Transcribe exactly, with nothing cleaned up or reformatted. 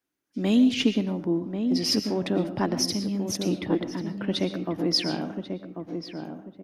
Mei Shigenobu is a supporter of Palestinian statehood and a critic of Israel.